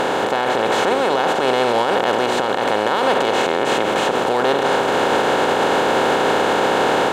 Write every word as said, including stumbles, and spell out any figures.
In fact, an extremely left-leaning one, at least on economic issues. She supported